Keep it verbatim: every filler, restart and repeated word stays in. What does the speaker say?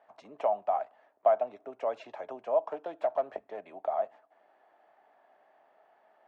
展壯大。拜登亦都再次提到咗佢對習近平嘅了解。